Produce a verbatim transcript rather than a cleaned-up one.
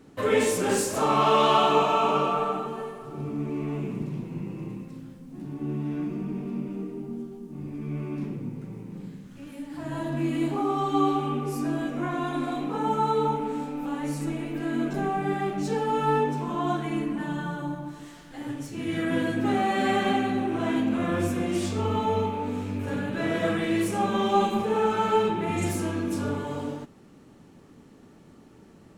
Christmas time. In happy homes around above, I sweep the virgin holly now, and here and there, like nurses show, the berries of the mistletoe.